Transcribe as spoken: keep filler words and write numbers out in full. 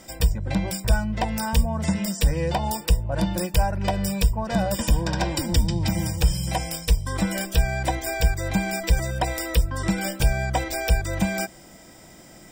siempre buscando un amor sincero para entregarle mi corazón.